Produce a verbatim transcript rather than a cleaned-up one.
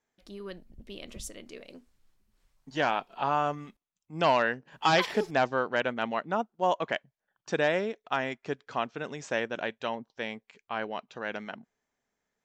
you would be interested in doing? Yeah, um, no, I could never write a memoir. Not, well, okay. Today, I could confidently say that I don't think I want to write a memoir.